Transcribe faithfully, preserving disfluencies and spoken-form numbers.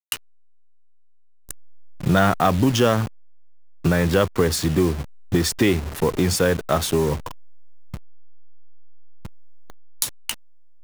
Na Abuja, Naija Presido, they stay for inside Aso Rock.